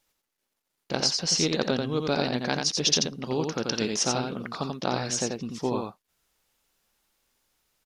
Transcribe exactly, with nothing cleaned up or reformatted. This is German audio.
Das passiert aber nur bei einer ganz bestimmten Rotordrehzahl und kommt daher selten vor.